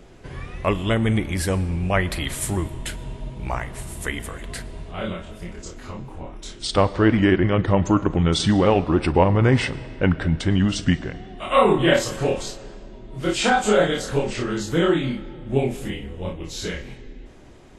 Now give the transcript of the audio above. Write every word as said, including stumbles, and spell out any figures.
A lemon is a mighty fruit. My favorite. I like to think it's a kumquat. Stop radiating uncomfortableness, you eldritch abomination, and continue speaking. Oh, yes, of course. The chapter and its culture is very wolfy, one would say.